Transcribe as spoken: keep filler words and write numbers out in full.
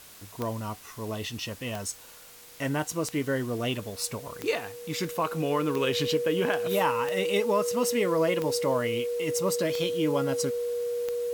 grown-up relationship is. And that's supposed to be a very relatable story. Yeah, you should fuck more in the relationship that you have. Yeah, it, well, it's supposed to be a relatable story. It's supposed to hit you when that's a